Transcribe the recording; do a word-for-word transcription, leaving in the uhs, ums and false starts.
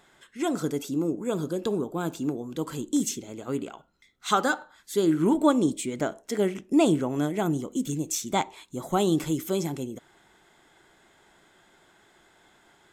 任何的题目，任何跟动物有关的题目，我们都可以一起来聊一聊。好的，所以如果你觉得这个内容呢让你有一点点期待，也欢迎可以分享给你的